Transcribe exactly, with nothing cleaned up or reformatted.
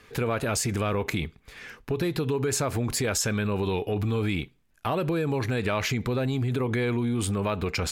trvať asi dva roky. Po tejto dobe sa funkcia semenovodov obnoví, alebo je možné ďalším podaním hydrogélu ju znova dočasne